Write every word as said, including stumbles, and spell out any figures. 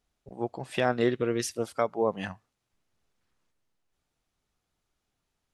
Vou confiar nele pra ver se vai ficar boa mesmo.